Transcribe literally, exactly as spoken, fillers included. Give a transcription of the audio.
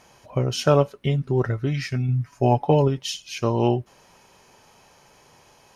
herself into revision for college, so